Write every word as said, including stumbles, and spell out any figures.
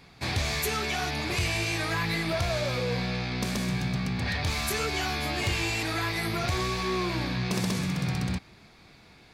Too young for me to rock and roll. Too young for me to rock and roll.